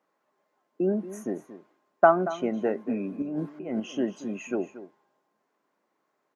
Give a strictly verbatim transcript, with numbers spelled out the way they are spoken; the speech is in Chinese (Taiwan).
因此，当前的语音辨识技术